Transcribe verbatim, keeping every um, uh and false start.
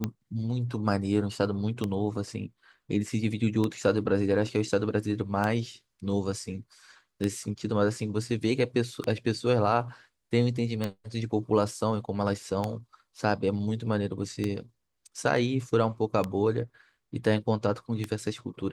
muito maneiro, um estado muito novo, assim. Ele se dividiu de outro estado brasileiro, acho que é o estado brasileiro mais novo, assim, nesse sentido, mas assim, você vê que a pessoa- as pessoas lá têm um entendimento de população e como elas são, sabe? É muito maneiro você sair, furar um pouco a bolha e estar em contato com diversas culturas.